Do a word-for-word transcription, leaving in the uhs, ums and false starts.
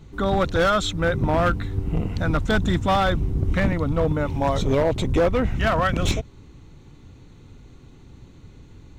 Go with the S mint mark hmm. and the fifty-five penny with no mint mark. So they're all together? Yeah, right in this